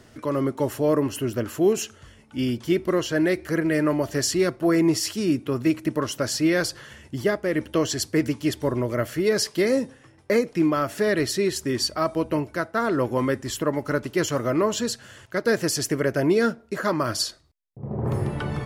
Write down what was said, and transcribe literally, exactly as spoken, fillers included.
Οικονομικό Φόρουμ στους Δελφούς, η Κύπρος ενέκρινε νομοθεσία που ενισχύει το δίκτυ προστασίας για περιπτώσεις παιδικής πορνογραφίας και έτοιμα αφαίρεσής της από τον κατάλογο με τις τρομοκρατικές οργανώσεις κατέθεσε στη Βρετανία η Χαμάς.